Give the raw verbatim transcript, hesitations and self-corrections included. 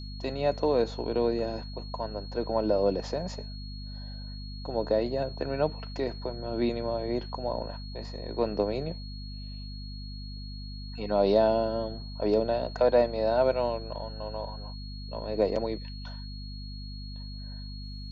tenía todo eso, pero ya después cuando entré como en la adolescencia, como que ahí ya terminó, porque después me vine a vivir como a una especie de condominio y no había había una cabra de mi edad, pero no no no no, no me caía muy bien.